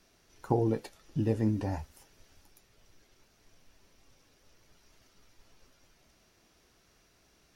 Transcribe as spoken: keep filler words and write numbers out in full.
Call it living death.